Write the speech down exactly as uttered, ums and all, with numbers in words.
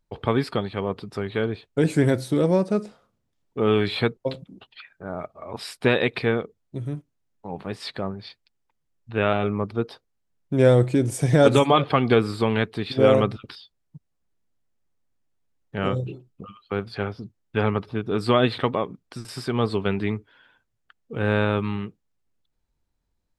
Auch Paris gar nicht erwartet, sage ich ehrlich. Welch, wen hättest du erwartet? Äh, ich hätte Oh, ja, aus der Ecke, mhm. oh, weiß ich gar nicht. Real Madrid. Ja, okay, das, ja, Also das, am Anfang der Saison hätte ich Real ja, Madrid, ja, ja, weil, ja, Real Madrid, also ich glaube, das ist immer so, wenn Ding, ähm,